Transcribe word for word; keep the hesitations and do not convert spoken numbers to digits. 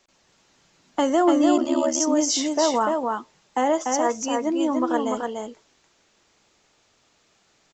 Ad awen-yili wasmi d ccfawa ara tettɛeggidem i Umeɣlal.